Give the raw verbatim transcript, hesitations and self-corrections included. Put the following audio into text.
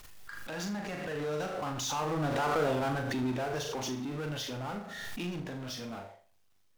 És en aquest període quan s'obre una etapa de gran activitat expositiva nacional i internacional.